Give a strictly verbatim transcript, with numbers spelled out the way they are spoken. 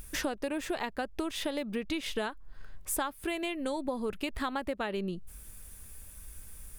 সতেরোশো একাত্তর সালে ব্রিটিশরা সাফ্রেনের নৌবহরকে থামাতে পারেনি।